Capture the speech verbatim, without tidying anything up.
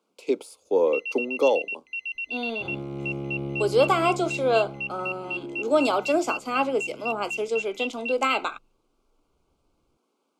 tips 或忠告吗？嗯，我觉得大家就是，嗯、呃，如果你要真的想参加这个节目的话，其实就是真诚对待吧。